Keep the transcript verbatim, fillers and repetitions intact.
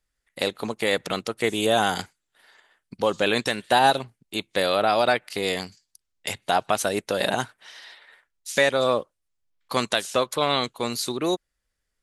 Él como que de pronto quería volverlo a intentar y peor ahora que está pasadito de edad. Pero contactó con, con su grupo